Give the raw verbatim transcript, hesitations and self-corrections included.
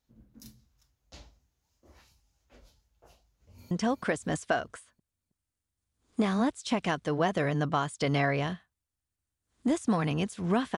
Until Christmas, folks. Now let's check out the weather in the Boston area. This morning, it's rough